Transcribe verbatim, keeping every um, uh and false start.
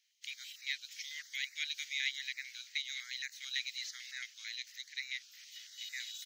ठीक है, ये तो चोट बाइक वाले का भी आई है, लेकिन गलती जो हाइलक्स वाले की थी, सामने आपको हाइलक्स दिख रही है, ठीक है।